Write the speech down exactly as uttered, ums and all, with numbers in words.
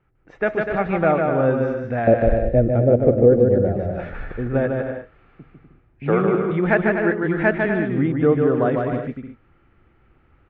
Steph was talking about was that, and I'm going to put words in your mouth, is that sure. you, you had to you had to rebuild your life